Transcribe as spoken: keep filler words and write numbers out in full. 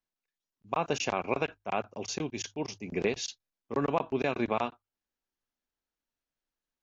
Va deixar redactat el seu discurs d'ingrés, però no va poder arribar